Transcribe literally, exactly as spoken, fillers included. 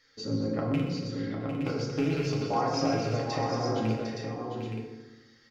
systems and governance. The supply side of technology.